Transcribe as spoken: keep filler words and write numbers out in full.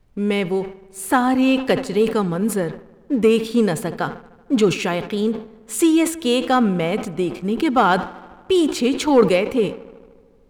میں وہ سارے کچرے کا منظر دیکھ ہی نہ سکا جو شائقین سی ایس کے کا میچ دیکھنے کے بعد پیچھے چھوڑ گئے تھے۔